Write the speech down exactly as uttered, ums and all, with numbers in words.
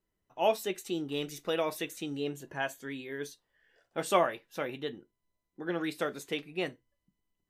all sixteen games. He's played all sixteen games the past three years. Or sorry, sorry, he didn't. We're going to restart this take again.